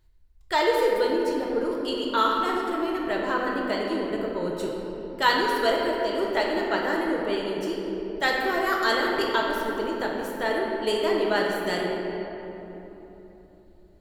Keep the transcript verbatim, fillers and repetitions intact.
కలిసి ధ్వనించినప్పుడు ఇది ఆహ్లాదకరమైన ప్రభావాన్ని కలిగి ఉండకపోవచ్చు, కానీ స్వరకర్తలు తగిన పదాలను ఉపయోగించి, తద్వారా అలాంటి అపశృతిని తప్పిస్తారు లేదా నివారిస్తారు.